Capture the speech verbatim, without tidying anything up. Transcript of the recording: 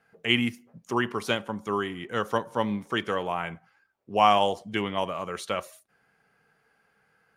eighty-three percent from three or from, from free throw line while doing all the other stuff.